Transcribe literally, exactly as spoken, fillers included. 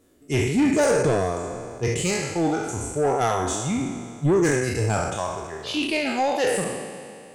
If you've got a dog that can't hold it for four hours, you, you're going to need to have a talk with your dog. She can hold it for